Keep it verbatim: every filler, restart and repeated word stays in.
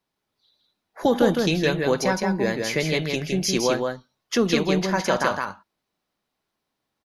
霍顿平原国家公园全年平均气温昼夜温差较大。